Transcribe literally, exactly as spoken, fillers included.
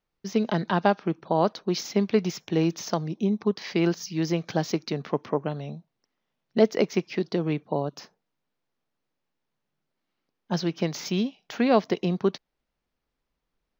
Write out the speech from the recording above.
using an A B A P report which simply displayed some input fields using classic DUNPro programming. Let's execute the report. As we can see, three of the input